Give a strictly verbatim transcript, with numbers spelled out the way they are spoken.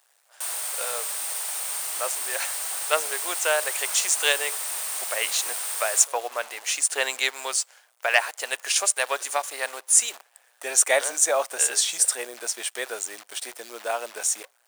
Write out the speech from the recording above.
Ähm, lassen wir, lassen wir gut sein. Der kriegt Schießtraining. Wobei ich nicht weiß, warum man dem Schießtraining geben muss. Weil er hat ja nicht geschossen. Er wollte die Waffe ja nur ziehen. Ja, das Geilste ja? ist ja auch, dass das Schießtraining, das wir später sehen, besteht ja nur darin, dass sie